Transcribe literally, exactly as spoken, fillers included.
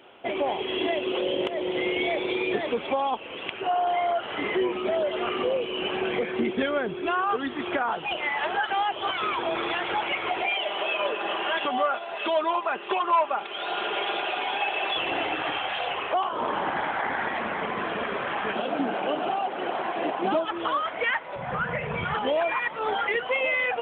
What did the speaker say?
It's the ball. What's he doing? No. Who is this guy? Come on, it's going over, it's going over. Oh. Don't